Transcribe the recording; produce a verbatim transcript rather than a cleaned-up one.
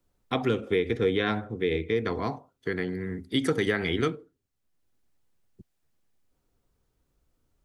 áp lực về cái thời gian, về cái đầu óc, cho nên ít có thời gian nghỉ lắm.